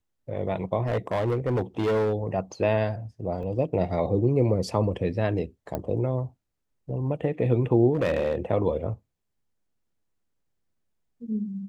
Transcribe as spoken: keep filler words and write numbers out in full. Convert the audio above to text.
Và bạn có hay có những cái mục tiêu đặt ra và nó rất là hào hứng, nhưng mà sau một thời gian thì cảm thấy nó nó mất hết cái hứng thú để theo đuổi không? Ừ.